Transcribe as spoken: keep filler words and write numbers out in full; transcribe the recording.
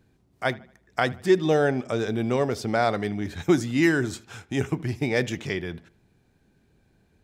I I did learn a, an enormous amount. I mean, we, it was years, you know, being educated.